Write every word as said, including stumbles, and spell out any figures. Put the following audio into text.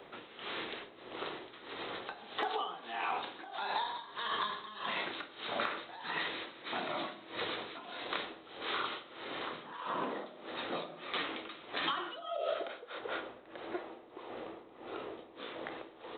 Come on now.